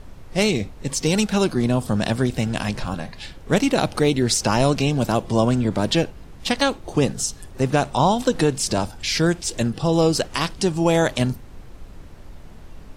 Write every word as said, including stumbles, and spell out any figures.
Hey, it's Danny Pellegrino from Everything Iconic. Ready to upgrade your style game without blowing your budget? Check out Quince. They've got all the good stuff, shirts and polos, activewear, and